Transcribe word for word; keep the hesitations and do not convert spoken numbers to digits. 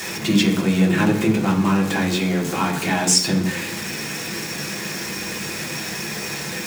strategically and how to think about monetizing your podcast. And